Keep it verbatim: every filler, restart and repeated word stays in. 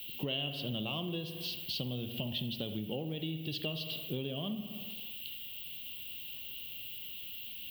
graphs and alarm lists, some of the functions that we've already discussed early on.